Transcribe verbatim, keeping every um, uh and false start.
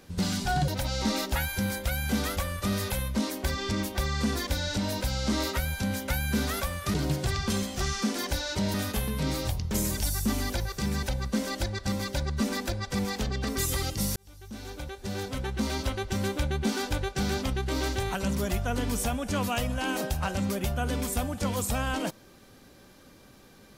A las güeritas les gusta mucho bailar, a las güeritas les gusta mucho gozar.